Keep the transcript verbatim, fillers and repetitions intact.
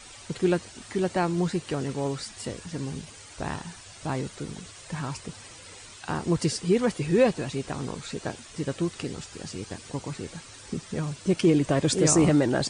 Mutta kyllä, kyllä tämä musiikki on niinku ollut se, se mun pää, pääjuttu tähän asti. Äh, Mutta siis hirveästi hyötyä siitä on ollut siitä, siitä tutkinnosta ja siitä koko siitä. Joo, ja kielitaidosta, ja siihen mennään